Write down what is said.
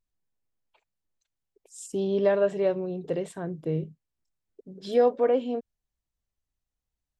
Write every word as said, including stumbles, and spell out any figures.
Sí, la verdad sería muy interesante. Yo, por ejemplo,